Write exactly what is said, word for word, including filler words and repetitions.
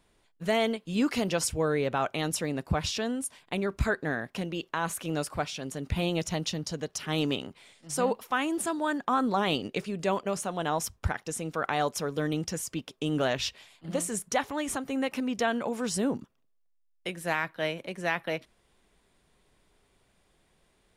then you can just worry about answering the questions, and your partner can be asking those questions and paying attention to the timing. Mm-hmm. So find someone online if you don't know someone else practicing for I E L T S or learning to speak English. Mm-hmm. This is definitely something that can be done over Zoom. Exactly, exactly.